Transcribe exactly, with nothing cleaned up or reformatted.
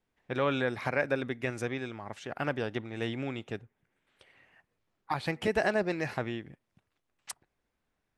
اللي هو الحراق ده اللي بالجنزبيل اللي معرفش إيه. انا بيعجبني ليموني كده. عشان كده انا بن حبيبي.